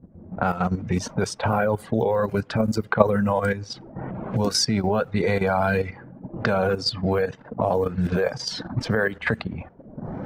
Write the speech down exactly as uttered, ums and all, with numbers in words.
um, these, this tile floor with tons of color noise. We'll see what the A I does with all of this. It's very tricky.